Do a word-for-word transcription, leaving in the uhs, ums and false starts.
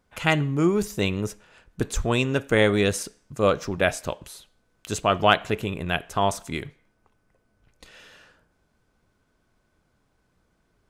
can move things between the various virtual desktops just by right-clicking in that task view.